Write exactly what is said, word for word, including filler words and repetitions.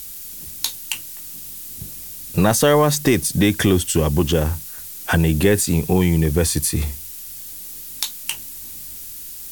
Nasarawa State dey close to Abuja and e get im own university.